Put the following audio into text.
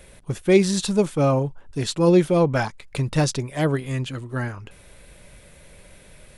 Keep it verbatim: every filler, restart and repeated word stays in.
With faces to the foe, they slowly fell back, contesting every inch of ground.